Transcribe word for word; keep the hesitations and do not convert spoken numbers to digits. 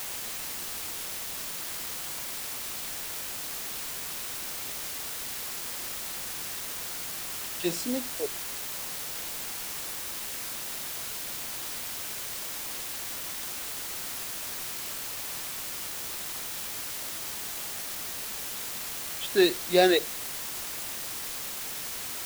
Kesinlikle. İşte, yani